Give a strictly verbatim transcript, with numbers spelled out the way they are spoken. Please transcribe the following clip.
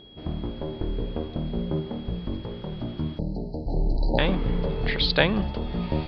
Okay, interesting.